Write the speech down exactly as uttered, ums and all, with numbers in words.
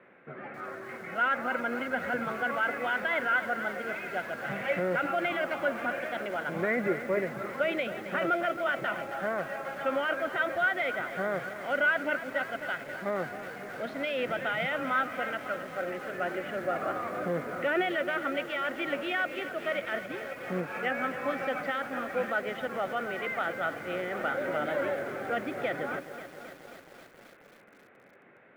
रात भर मंदिर में हर मंगलवार को आता है, रात भर मंदिर में पूजा करता है। हमको नहीं लगता कोई भक्त करने वाला। नहीं जी, कोई नहीं, कोई नहीं। हर मंगल को आता है, सोमवार को शाम को आ जाएगा और रात भर पूजा करता है। उसने ये बताया, माफ करना प्रभु परमेश्वर बागेश्वर बाबा। कहने लगा, हमने की अर्जी लगी आपकी? तो करे अर्जी। जब हम खुद साक्षात हमको बागेश्वर बाबा मेरे पास आते हैं महाराज जी, तो अर्जी क्या जरूरत है?